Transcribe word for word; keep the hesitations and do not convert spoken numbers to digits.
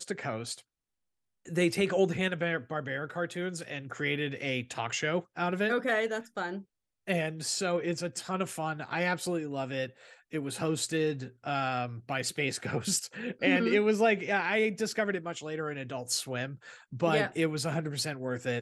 to coast. They take old Hanna-Barbera cartoons and created a talk show out of it. Okay, that's fun. And so it's a ton of fun. I absolutely love it. It was hosted um, by Space Ghost. And mm-hmm. it was like, I discovered it much later in Adult Swim, but yeah. it was one hundred percent worth it.